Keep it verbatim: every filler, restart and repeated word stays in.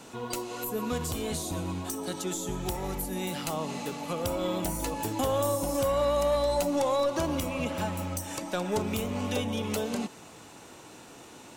怎么接受？他就是我最好的朋友。哦，我的女孩，当我面对你们。